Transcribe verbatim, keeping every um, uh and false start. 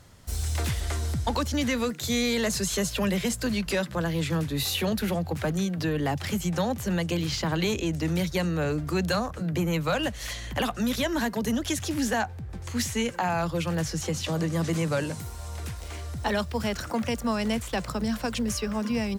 On continue d'évoquer l'association Les Restos du Cœur pour la région de Sion, toujours en compagnie de la présidente Magali Charlet et de Myriam Godin, bénévole. Alors Myriam, racontez-nous, qu'est-ce qui vous a poussé à rejoindre l'association, à devenir bénévole ? Alors pour être complètement honnête, la première fois que je me suis rendue à une